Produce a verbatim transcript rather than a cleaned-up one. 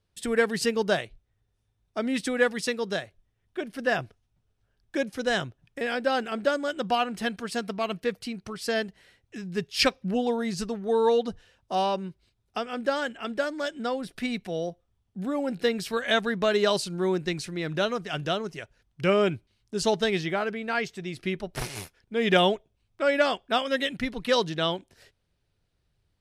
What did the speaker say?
used to it every single day. I'm used to it every single day. Good for them. Good for them. And I'm done. I'm done letting the bottom ten percent, the bottom fifteen percent, the Chuck Wooleries of the world. Um, I'm, I'm done. I'm done letting those people ruin things for everybody else and ruin things for me. I'm done with you. I'm done with you. Done. This whole thing is you got to be nice to these people. Pfft. No, you don't. No, you don't. Not when they're getting people killed, you don't.